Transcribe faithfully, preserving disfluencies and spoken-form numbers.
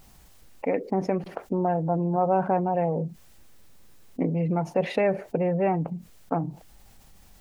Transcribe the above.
que tem sempre uma, uma barra amarela. E diz MasterChef, por exemplo. Pronto.